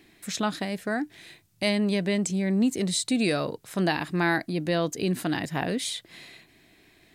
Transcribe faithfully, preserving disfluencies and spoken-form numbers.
verslaggever. En je bent hier niet in de studio vandaag, maar je belt in vanuit huis.